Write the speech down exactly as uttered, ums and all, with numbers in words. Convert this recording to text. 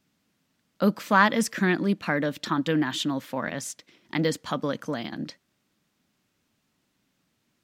Oak Flat is currently part of Tonto National Forest and is public land.